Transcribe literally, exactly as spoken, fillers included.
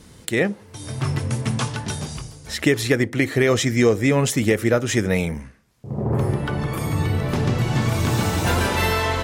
Και σκέψεις για διπλή χρέωση διοδίων στη γέφυρα του Σίδνεϊ.